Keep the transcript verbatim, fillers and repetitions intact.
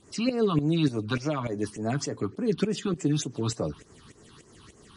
cijelom nizu država i destinacija koje prije turistički uopće nisu postali.